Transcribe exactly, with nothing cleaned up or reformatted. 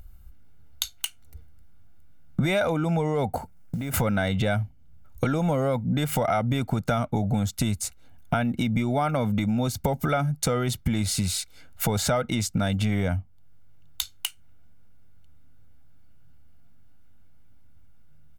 Where Olumo Rock dey for Naija? Olumo Rock dey for Abeokuta, Ogun State, and e be one of the most popular tourist places for southeast Nigeria.